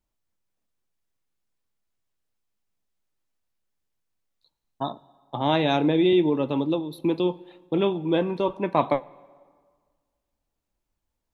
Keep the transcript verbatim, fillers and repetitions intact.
हाँ हाँ यार, मैं भी यही बोल रहा था। मतलब उसमें तो, मतलब मैंने तो अपने पापा